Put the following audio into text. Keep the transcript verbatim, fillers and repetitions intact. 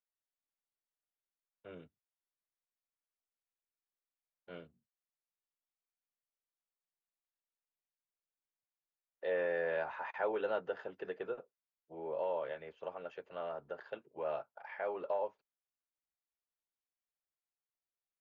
إمم. إمم. آآ هاحاول إن أنا أتدخّل كده، كده، وآه، يعني بصراحة أنا شايف إن أنا هاتدخّل وأحاول أقف